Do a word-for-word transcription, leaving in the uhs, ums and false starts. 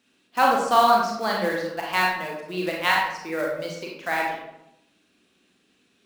How the solemn splendors of the half-notes weave an atmosphere of mystic tragedy.